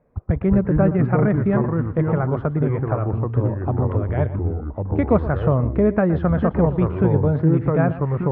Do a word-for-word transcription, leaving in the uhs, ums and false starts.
pequeños detalles arrecian, es que la cosa tiene que estar a punto, a punto de caer. ¿Qué cosas son? ¿Qué detalles son esos que hemos visto y que pueden significar